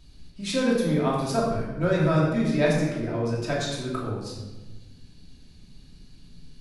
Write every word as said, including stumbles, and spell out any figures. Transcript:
He showed it to me after supper, knowing how enthusiastically I was attached to the cause.